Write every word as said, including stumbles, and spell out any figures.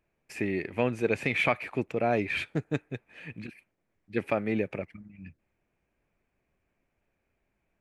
se, vamos dizer assim, choques culturais de, de família para família.